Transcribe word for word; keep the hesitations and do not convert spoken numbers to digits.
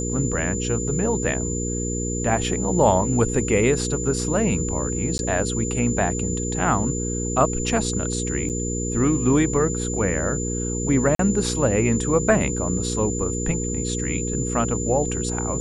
branch of the mill dam, dashing along with the gayest of the sleighing parties as we came back into town, up Chestnut Street, through Louisburg Square. We ran the sleigh into a bank on the slope of Pinckney Street in front of Walter's house.